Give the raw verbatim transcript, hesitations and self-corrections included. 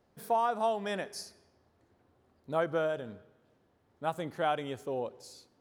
Five whole minutes. No burden. Nothing crowding your thoughts.